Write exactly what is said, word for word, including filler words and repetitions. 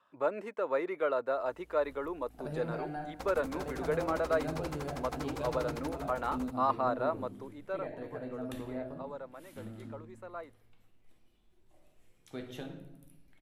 ಬಂಧಿತ ವೈರಿಗಳಾದ ಅಧಿಕಾರಿಗಳು ಮತ್ತು ಜನರು ಇಬ್ಬರನ್ನು ಬಿಡುಗಡೆ ಮಾಡಲಾಯಿತು ಮತ್ತು ಅವರನ್ನು ಹಣ, ಆಹಾರ ಮತ್ತು ಇತರ ಉಡುಗೊರೆಗಳೊಂದಿಗೆ ಅವರ ಮನೆಗಳಿಗೆ ಕಳುಹಿಸಲಾಯಿತು.